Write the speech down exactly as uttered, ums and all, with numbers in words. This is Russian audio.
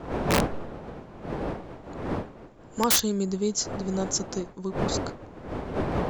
маша и медведь двенадцатый выпуск